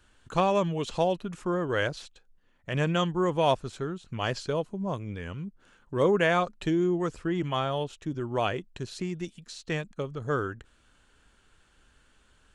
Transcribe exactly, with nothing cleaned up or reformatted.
The column was halted for arrest, and a number of officers, myself among them, rode out two or three miles to the right to see the extent of the herd.